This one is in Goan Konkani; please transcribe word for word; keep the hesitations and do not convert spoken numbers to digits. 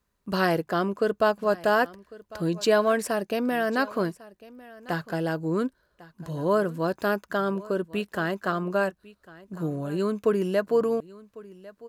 भायर काम करपाक वतात थंय जेवण सारकें मेळना खंय, ताका लागून भर वतांत काम करपी कांय कामगार घुंवळ येवन पडिल्ले पोरूं.